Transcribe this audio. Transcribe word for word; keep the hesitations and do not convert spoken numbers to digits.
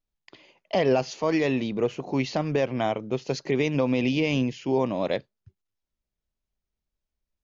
Ella sfoglia il libro su cui san Bernardo sta scrivendo omelie in suo onore.